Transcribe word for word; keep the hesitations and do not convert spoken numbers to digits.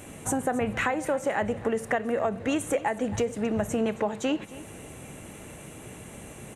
समेत ढाई सौ से अधिक पुलिसकर्मी और बीस से अधिक जेसीबी मशीनें पहुंची।